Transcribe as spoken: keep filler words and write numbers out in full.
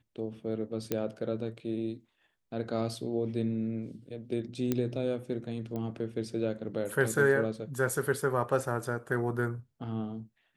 तो फिर बस याद करा था कि यार काश वो दिन या दिन जी लेता, या फिर कहीं पे वहाँ पे फिर से जाकर फिर बैठता से, तो थोड़ा सा। जैसे फिर से वापस आ जाते वो दिन। हाँ,